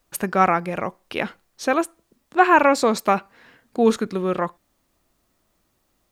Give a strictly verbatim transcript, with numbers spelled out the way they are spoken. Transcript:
sitä garage-rockia. Sellaista vähän rososta kuusikymmentäluvun rock.